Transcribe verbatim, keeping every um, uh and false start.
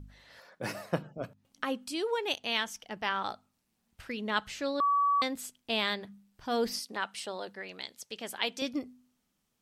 I do want to ask about prenuptial agreements and post-nuptial agreements, because I didn't